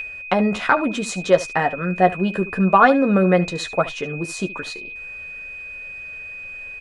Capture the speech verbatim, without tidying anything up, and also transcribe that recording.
And how would you suggest, Adam, that we could combine the momentous question with secrecy?